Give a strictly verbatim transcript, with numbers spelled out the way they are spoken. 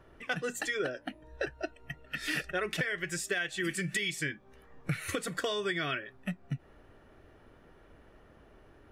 Yeah, let's do that. I don't care if it's a statue, it's indecent. Put some clothing on it.